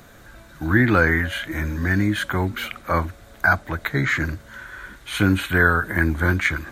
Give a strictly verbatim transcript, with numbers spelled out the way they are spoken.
relays in many scopes of application since their invention.